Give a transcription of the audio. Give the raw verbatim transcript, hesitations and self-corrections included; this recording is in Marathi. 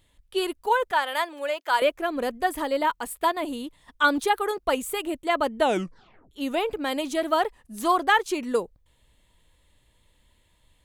किरकोळ कारणांमुळे कार्यक्रम रद्द झालेला असतानाही आमच्याकडून पैसे घेतल्याबद्दल इव्हेंट मॅनेजरवर जोरदार चिडलो.